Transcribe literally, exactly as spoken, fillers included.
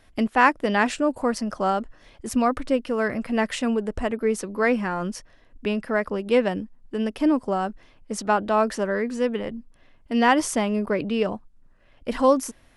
In fact, the National Coursing Club is more particular in connection with the pedigrees of greyhounds being correctly given than the Kennel Club is about dogs that are exhibited, and that is saying a great deal. It holds